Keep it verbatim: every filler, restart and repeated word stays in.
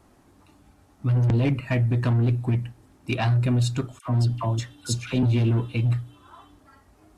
When the lead had become liquid, the alchemist took from his pouch a strange yellow egg.